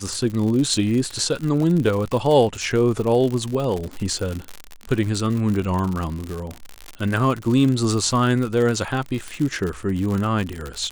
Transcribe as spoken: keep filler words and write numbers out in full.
"The signal Lucy is to set in the window at the hall to show that all was well," he said, putting his unwounded arm round the girl. "And now it gleams as a sign that there is a happy future for you and I, dearest."